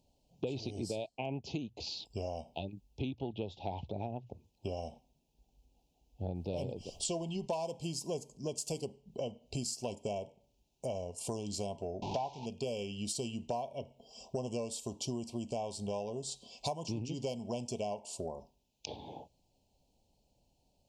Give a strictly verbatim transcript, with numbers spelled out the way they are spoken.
Basically, Jeez. They're antiques. Yeah. And people just have to have them. Yeah. And, uh, and so when you bought a piece, let's, let's take a, a piece like that, uh, for example. Back in the day, you say you bought a, one of those for two or three thousand dollars. How much mm-hmm. would you then rent it out for?